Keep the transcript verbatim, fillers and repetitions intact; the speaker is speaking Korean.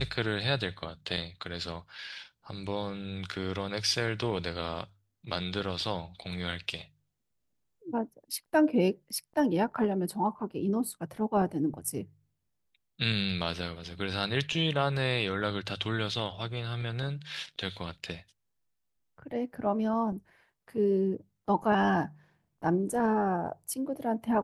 체크를 해야 될 것 같아. 그래서 한번 그런 엑셀도 내가 만들어서 공유할게. 맞아. 식당 계획, 식당 예약하려면 정확하게 인원수가 들어가야 되는 거지. 음, 맞아요, 맞아요. 그래서 한 일주일 안에 연락을 다 돌려서 확인하면은 될 것 같아. 그래, 그러면 그 너가 남자 친구들한테